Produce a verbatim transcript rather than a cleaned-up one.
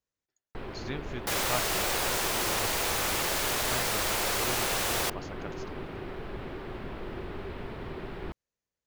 Zudem führt der Park Wasserkatastrophe.